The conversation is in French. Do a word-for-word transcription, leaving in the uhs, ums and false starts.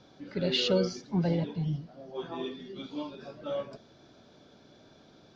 que la chose en valait la peine.